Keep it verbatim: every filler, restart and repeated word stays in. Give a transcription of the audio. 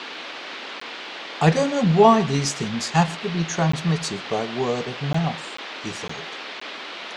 I don't know why these things have to be transmitted by word of mouth, he thought.